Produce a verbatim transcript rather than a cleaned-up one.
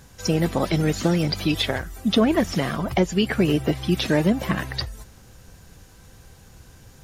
sustainable and resilient future. Join us now as we create the future of impact.